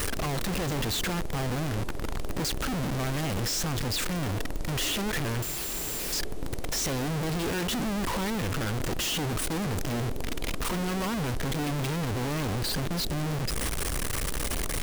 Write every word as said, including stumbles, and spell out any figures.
altogether distraught by Lou, Miss Prudent Marley sought his friend and showed her, saying that he urgently required of her that she would flee with him, for no longer could he endure the woes of his youth.